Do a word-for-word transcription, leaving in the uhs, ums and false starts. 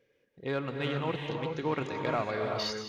Ei olnud meie noortel mitte kordagi ära vajumist.